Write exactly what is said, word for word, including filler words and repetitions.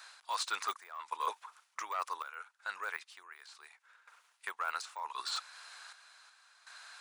Austin took the envelope, drew out the letter, and read it curiously. It ran as follows.